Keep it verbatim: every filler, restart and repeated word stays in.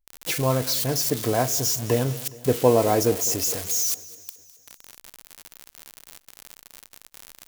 much more expensive glasses than the polarized systems.